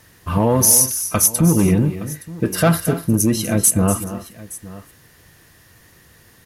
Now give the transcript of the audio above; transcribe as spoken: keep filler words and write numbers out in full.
Haus Asturien betrachteten sich als Nachfahren